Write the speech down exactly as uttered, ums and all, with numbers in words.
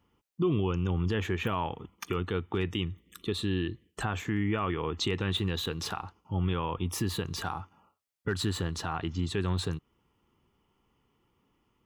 论文我们在学校有一个规定，就是它需要有阶段性的审查，我们有一次审查、二次审查以及最终审查。